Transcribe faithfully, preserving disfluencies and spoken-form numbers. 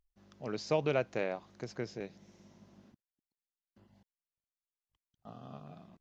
On le sort de la terre. Qu'est-ce que c'est? Ah,